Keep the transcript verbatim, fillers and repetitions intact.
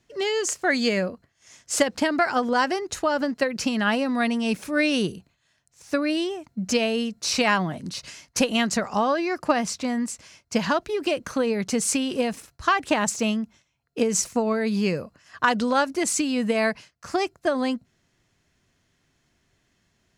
news for you. September eleventh, twelfth, and thirteenth, I am running a free three-day challenge to answer all your questions, to help you get clear, to see if podcasting is for you. I'd love to see you there. Click the link